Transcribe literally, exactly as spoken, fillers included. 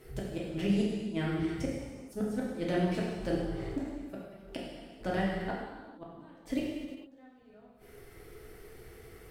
Regeringen som Sverigedemokraterna tre